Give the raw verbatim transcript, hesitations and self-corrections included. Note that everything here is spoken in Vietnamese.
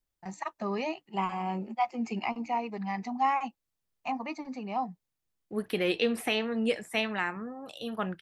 À, sắp tới ấy là diễn ra chương trình Anh trai vượt ngàn chông gai. Em có biết chương trình đấy không? Ui cái đấy em xem em nghiện xem lắm. Em còn